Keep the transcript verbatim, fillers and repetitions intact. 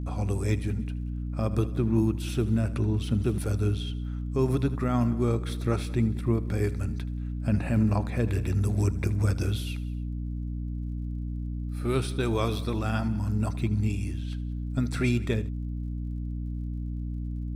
The hollow agent are but the roots of nettles and of feathers over the groundworks thrusting through a pavement and hemlock-headed in the wood of weathers. First there was the lamb on knocking knees, and three dead